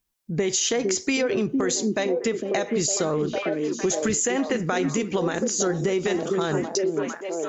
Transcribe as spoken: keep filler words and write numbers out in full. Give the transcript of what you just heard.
The Shakespeare in Perspective episode was presented by diplomat Sir David Hunt.